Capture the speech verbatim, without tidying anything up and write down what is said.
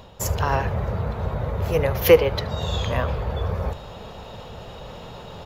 uh, you know, fitted now.